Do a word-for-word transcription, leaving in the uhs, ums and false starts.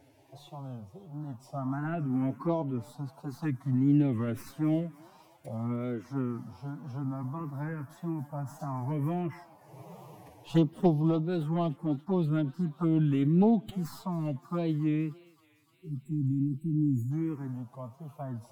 sur les médecins malades ou encore de ce que c'est qu'une innovation. Euh, je, je, je n'aborderai absolument pas ça. En revanche, j'éprouve le besoin qu'on pose un petit peu les mots qui sont employés autour de l'automisure et du quantified